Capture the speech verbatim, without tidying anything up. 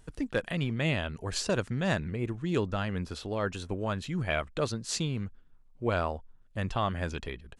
To think that any man or set of men made real diamonds as large as the ones you have doesn't seem, well," and Tom hesitated.